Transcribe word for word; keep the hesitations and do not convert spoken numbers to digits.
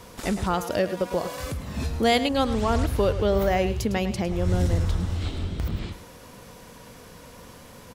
and pass over the block. Landing on one foot will allow you to maintain your momentum.